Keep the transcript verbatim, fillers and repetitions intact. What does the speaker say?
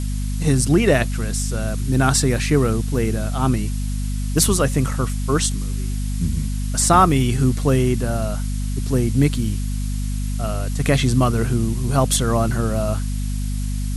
his lead actress, uh, Minase Yashiro, who played uh, Ami, this was, I think, her first movie. Mm-hmm. Asami, who played uh, who played Miki, uh, Takeshi's mother, who who helps her on her uh,